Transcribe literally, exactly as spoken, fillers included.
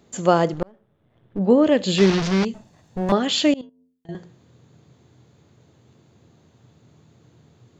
Свадьба. Город Жильцы. Маша и Нина.